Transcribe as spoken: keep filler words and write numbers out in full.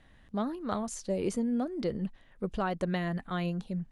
"My master is in London," replied the man, eyeing him.